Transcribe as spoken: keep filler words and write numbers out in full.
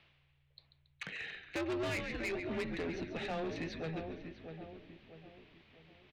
There were lights in the open windows of the houses when the